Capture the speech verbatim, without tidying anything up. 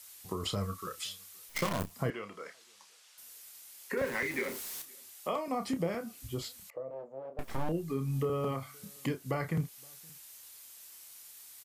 for Saturn Drifts. Sean, how you doing today? Good. How you doing? Oh, not too bad. Just trying to avoid the cold and uh, get back in